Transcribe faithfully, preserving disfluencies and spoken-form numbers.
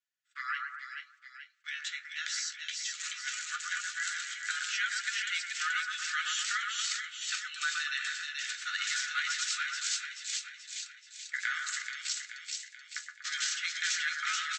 We're going to take that